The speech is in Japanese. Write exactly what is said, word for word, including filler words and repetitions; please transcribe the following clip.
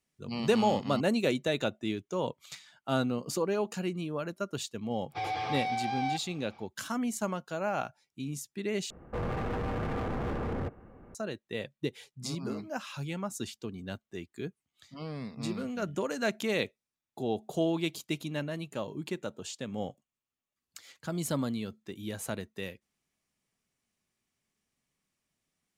でも、まあ、何が言いたいかっていうと、あのそれを仮に言われたとしても、ね、自分自身がこう神様からインスピレーションされて、で自分が励ます人になっていく、うん、自分がどれだけこう攻撃的な何かを受けたとしても神様によって癒されて